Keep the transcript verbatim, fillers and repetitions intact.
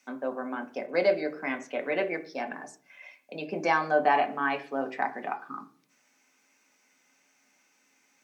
month over month, get rid of your cramps, get rid of your P M S. And you can download that at my flow tracker dot com.